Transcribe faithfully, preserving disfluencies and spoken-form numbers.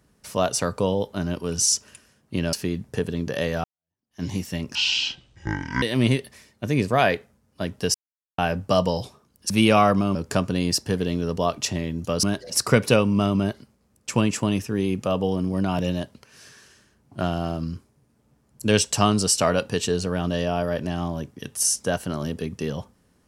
flat circle, and it was, you know, feed pivoting to A I, and he thinks, I mean, he, I think he's right. Like this A I bubble, this V R moment, companies pivoting to the blockchain buzz moment. It's crypto moment, twenty twenty-three bubble, and we're not in it. Um, there's tons of startup pitches around A I right now. Like it's definitely a big deal.